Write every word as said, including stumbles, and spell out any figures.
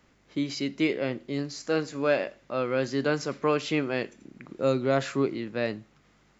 He cited an instance where a resident approached him at a grassroots event